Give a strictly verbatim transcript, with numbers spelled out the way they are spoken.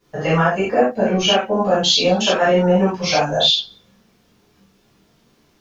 matemàtica per usar convencions aparentment oposades.